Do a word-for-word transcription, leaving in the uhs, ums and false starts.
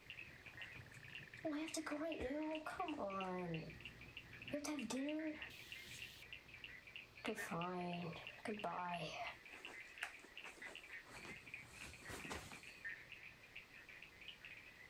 Oh, I have to go right now? Come on. You have to have dinner? Okay, fine. Goodbye.